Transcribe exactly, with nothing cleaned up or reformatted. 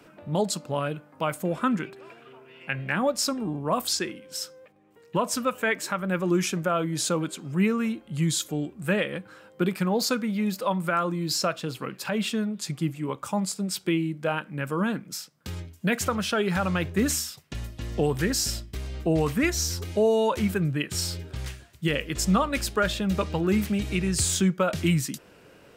multiplied by four hundred. And now it's some rough seas. Lots of effects have an evolution value, so it's really useful there, but it can also be used on values such as rotation to give you a constant speed that never ends. Next, I'm going to show you how to make this, or this, or this, or even this. Yeah, it's not an expression, but believe me, it is super easy.